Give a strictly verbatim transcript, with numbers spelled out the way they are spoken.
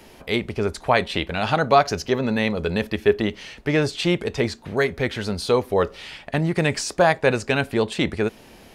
Eight, because it's quite cheap, and at a hundred bucks it's given the name of the Nifty fifty because it's cheap, it takes great pictures and so forth, and you can expect that it's going to feel cheap because